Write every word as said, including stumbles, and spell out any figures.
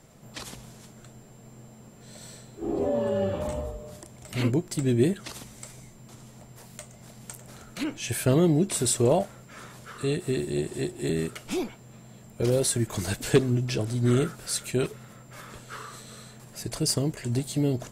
Un beau petit bébé. J'ai fait un mammouth ce soir. Et, et, et, et, et... voilà celui qu'on appelle notre jardinier. Parce que c'est très simple. Dès qu'il met un coup